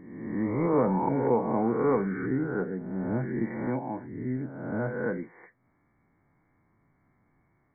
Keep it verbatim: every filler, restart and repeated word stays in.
Avec une fiction en style Alice.